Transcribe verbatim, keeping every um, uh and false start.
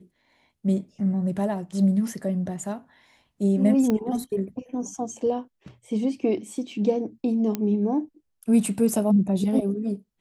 Mais on n'en est pas là. dix millions, c'est quand même pas ça. Et même Oui, si mais je moi, pense que... c'est pas dans ce sens-là. C'est juste que si tu gagnes énormément, Oui, tu peux savoir ne pas gérer, oui, oui.